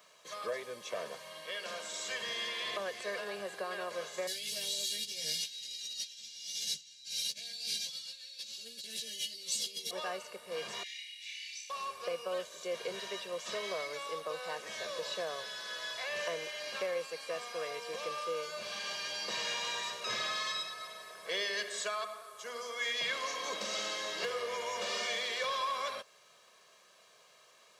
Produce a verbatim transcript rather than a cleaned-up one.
Great in China. In a city. Well, it certainly has gone over very well over here. With Icecapades, they both did individual solos in both acts of the show, and very successfully, as you can see. It's up to you, New